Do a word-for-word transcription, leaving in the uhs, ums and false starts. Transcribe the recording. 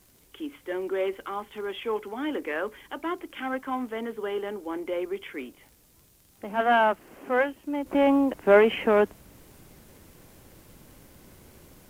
Keith Stonegraves asked her a short while ago about the CARICOM Venezuelan one-day retreat. They had a first meeting, very short